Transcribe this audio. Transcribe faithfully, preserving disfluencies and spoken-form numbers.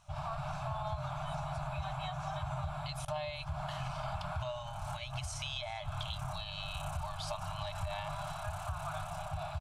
It's like the Legacy at Gateway or something like that.